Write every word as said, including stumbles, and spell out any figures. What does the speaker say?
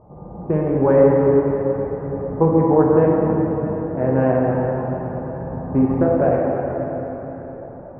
standing wave, boogie board thing, and then the step back.